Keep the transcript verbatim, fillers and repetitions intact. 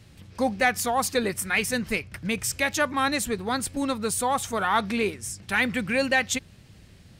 Cook that sauce till it's nice and thick. Mix ketchup mayonnaise with one spoon of the sauce for our glaze. Time to grill that chicken.